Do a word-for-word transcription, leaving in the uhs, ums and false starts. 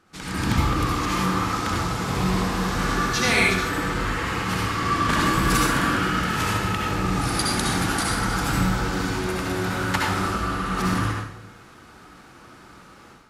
Change.